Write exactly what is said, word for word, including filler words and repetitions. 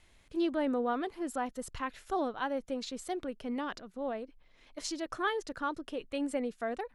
Can you blame a woman whose life is packed full of other things she simply cannot avoid if she declines to complicate things any further?